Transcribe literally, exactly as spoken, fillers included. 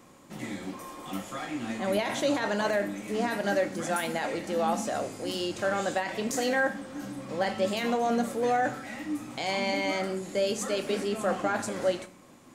And we actually have another we have another design that we do also. We turn on the vacuum cleaner, let the handle on the floor, and they stay busy for approximately